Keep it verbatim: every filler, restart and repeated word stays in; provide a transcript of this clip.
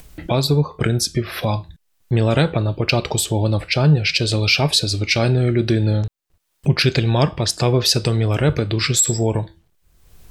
базових принципів ФА. Міларепа на початку свого навчання ще залишався звичайною людиною. Учитель Марпа ставився до Міларепи дуже суворо.